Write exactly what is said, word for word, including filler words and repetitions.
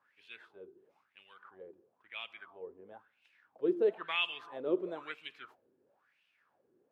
existed and were created. To God be the glory. Amen. Please take your Bibles and open them with me to